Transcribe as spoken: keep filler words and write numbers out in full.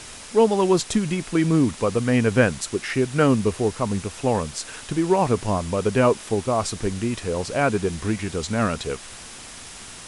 Romola was too deeply moved by the main events, which she had known before coming to Florence, to be wrought upon by the doubtful, gossiping details added in Brigida's narrative.